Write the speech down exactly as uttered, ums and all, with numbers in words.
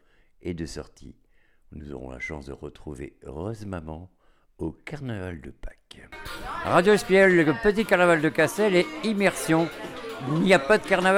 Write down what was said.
Et de sortie, nous aurons la chance de retrouver Rose Maman au carnaval de Pâques. Radio S P L, le petit carnaval de Cassel et immersion. Il n'y a pas de carnaval.